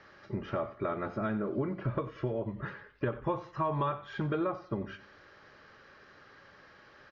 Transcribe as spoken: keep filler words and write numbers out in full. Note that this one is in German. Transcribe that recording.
Wissenschaftlern als eine Unterform der posttraumatischen Belastung